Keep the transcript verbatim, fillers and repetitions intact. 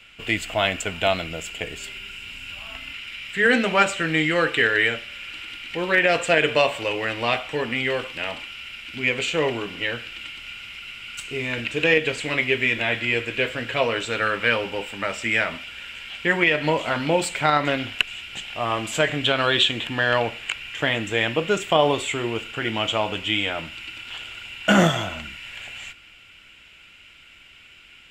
what these clients have done in this case. If you're in the western New York area, we're right outside of Buffalo. We're in Lockport, New York now. We have a showroom here. And today I just want to give you an idea of the different colors that are available from S E M. Here we have mo our most common um, second generation Camaro Trans Am, but this follows through with pretty much all the G M.